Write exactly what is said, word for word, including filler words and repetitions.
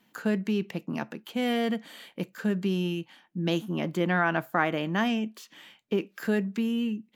could be picking up a kid. It could be making a dinner on a Friday night. It could be